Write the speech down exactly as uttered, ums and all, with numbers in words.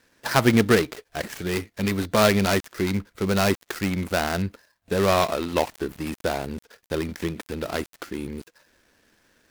having a break, actually, and he was buying an ice cream from an ice cream van. There are a lot of these vans selling drinks and ice creams.